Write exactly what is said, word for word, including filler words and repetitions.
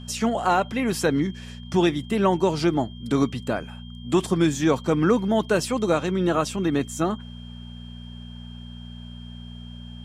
a appelé le SAMU pour éviter l'engorgement de l'hôpital. D'autres mesures comme l'augmentation de la rémunération des médecins